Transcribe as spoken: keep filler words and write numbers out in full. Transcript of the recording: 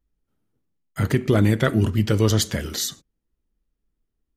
Aquest planeta orbita dos estels.